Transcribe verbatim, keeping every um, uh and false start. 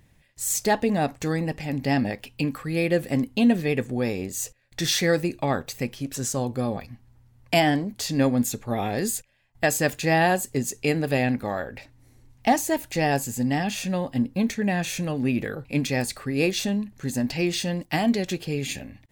stepping up during the pandemic in creative and innovative ways to share the art that keeps us all going. And, to no one's surprise, S F Jazz is in the vanguard. S F Jazz is a national and international leader in jazz creation, presentation, and education,